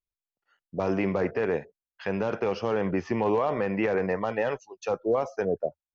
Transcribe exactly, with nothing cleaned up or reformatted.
Baldin baitere, jendarte osoaren bizimodua mendiaren emanean funtsatua zen eta.